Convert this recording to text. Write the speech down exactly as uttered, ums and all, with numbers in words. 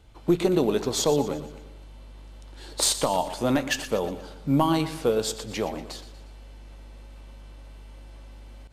We can do a little soldering. Start the next film, My First Joint.